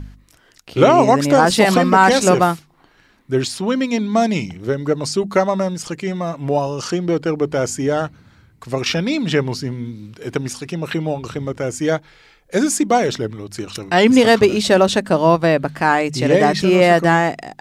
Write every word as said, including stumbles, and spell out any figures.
לא, רוקסטאר שוחים בכסף. They're swimming in money, והם גם עשו כמה מהמשחקים המוערכים ביותר בתעשייה, כבר שנים שהם עושים את המשחקים הכי מוערכים בתעשייה. איזה סיבה יש להם להוציא עכשיו? האם נראה ב-אי שלוש הקרוב בקיץ, שלדעתי